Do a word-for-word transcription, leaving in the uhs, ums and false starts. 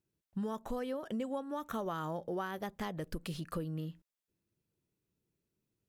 Mwaka ũyũ nĩguo mwaka wao wa gatandatũ kĩhiko-inĩ.